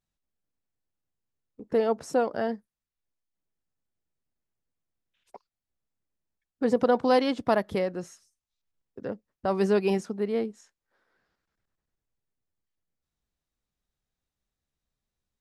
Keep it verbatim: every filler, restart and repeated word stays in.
Tem a opção, é. Por exemplo, eu não pularia de paraquedas, entendeu? Talvez alguém responderia isso.